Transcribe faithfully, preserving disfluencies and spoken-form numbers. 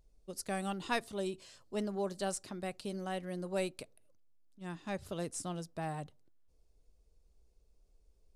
what's going on. Hopefully when the water does come back in later in the week, you know, hopefully it's not as bad.